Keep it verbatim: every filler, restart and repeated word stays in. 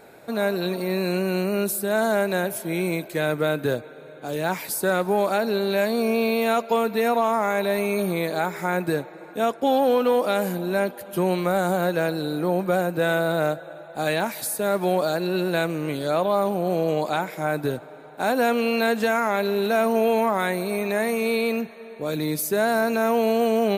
الإنسان في كبد أيحسب أن لن يقدر عليه أحد يقول أهلكت مالا لبدا أيحسب أن لم يره أحد ألم نجعل له عينين ولسانا